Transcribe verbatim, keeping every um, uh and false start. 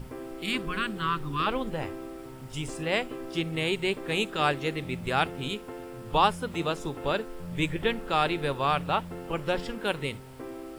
एह् बड़ा नागवार होंदा ऐ जिसलै चेन्नई दे केईं कालजें दे विद्यार्थी बस दिवस उप्पर विघटनकारी व्यहार दा प्रदर्शन करदे न।